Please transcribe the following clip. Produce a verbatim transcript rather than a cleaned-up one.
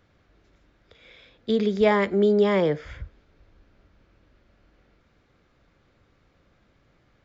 илья миняев